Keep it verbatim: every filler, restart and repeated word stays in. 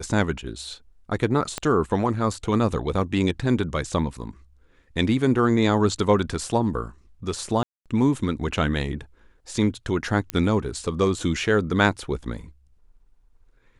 savages. I could not stir from one house to another without being attended by some of them, and even during the hours devoted to slumber, the slight movement which I made seemed to attract the notice of those who shared the mats with me.